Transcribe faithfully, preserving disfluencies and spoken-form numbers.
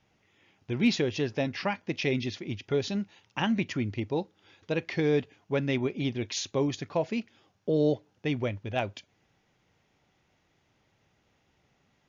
The researchers then tracked the changes for each person and between people that occurred when they were either exposed to coffee or they went without.